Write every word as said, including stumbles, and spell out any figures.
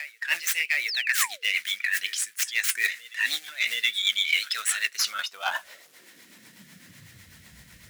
感受性が豊かすぎて敏感で傷つきやすく、他人のエネルギーに影響されてしまう人は